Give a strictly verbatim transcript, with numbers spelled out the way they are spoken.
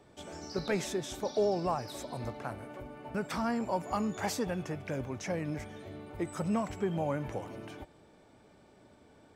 the basis for all life on the planet. In a time of unprecedented global change, it could not be more important.